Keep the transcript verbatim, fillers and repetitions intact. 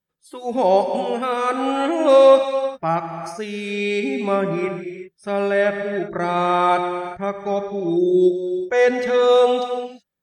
สุหกหันปักสีมหิตสแลผู้ปราดถ้าก็ผูกเป็นเชิง